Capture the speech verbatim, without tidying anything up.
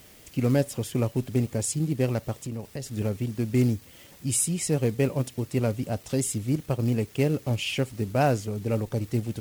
kilomètres sur la route Beni-Kassindi vers la partie nord-est de la ville de Beni. Ici, ces rebelles ont ôté la vie à treize civils, parmi lesquels un chef de base de la localité